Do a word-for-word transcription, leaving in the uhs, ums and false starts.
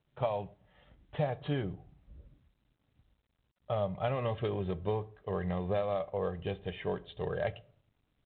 called Tattoo. Um, I don't know if it was a book or a novella or just a short story. I,